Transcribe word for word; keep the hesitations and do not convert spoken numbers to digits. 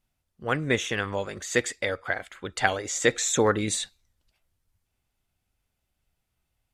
One mission involving six aircraft would tally six sorties.